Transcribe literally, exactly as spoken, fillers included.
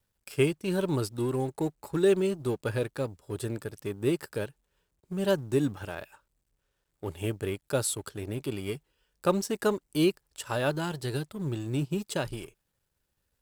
खेतिहर मज़दूरों को खुले में दोपहर का भोजन करते देख कर मेरा दिल भर आया। उन्हें ब्रेक का सुख लेने के लिए कम से कम एक छायादार जगह तो मिलनी ही चाहिए।